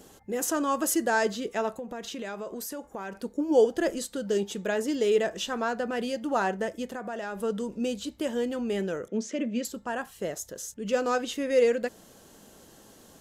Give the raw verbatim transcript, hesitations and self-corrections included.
Nessa nova cidade, ela compartilhava o seu quarto com outra estudante brasileira chamada Maria Eduarda e trabalhava do Mediterranean Manor, um serviço para festas. No dia nove de fevereiro da